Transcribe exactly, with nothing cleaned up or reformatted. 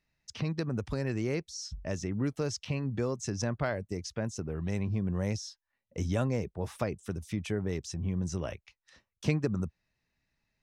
Kingdom of the Planet of the Apes. As a ruthless king builds his empire at the expense of the remaining human race, a young ape will fight for the future of apes and humans alike. Kingdom of the